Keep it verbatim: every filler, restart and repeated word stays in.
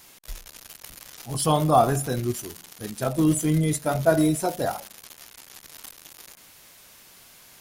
Oso ondo abesten duzu, pentsatu duzu inoiz kantaria izatea?